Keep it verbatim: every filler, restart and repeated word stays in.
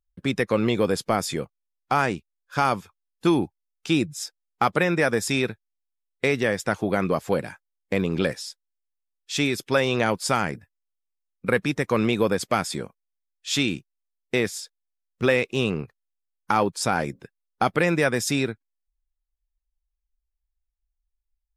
Repite conmigo despacio. I have two kids. Aprende a decir, ella está jugando afuera, en inglés. She is playing outside. Repite conmigo despacio. She is playing outside. Aprende a decir,